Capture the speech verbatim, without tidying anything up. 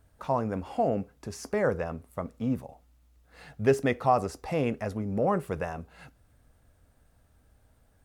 calling them home to spare them from evil. This may cause us pain as we mourn for them,